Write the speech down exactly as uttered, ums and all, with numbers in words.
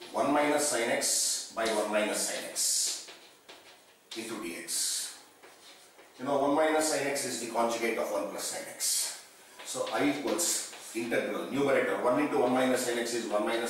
one minus sin x by one minus sin x into dx. You know, one minus sin x is the conjugate of one plus sin x. So I equals integral numerator one into one minus sin x is one minus